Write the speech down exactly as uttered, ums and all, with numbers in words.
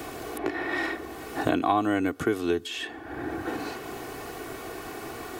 an honor and a privilege